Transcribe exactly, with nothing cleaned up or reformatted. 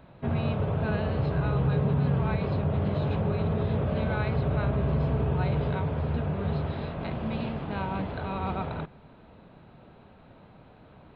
me because um, my women's rights have been destroyed, and the rights of having decent life after divorce. It means that uh,